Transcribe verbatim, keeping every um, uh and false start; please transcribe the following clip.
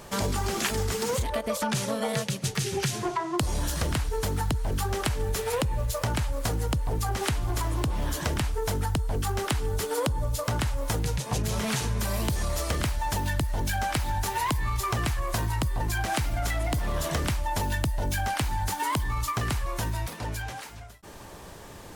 Acércate sin miedo, ven aquí.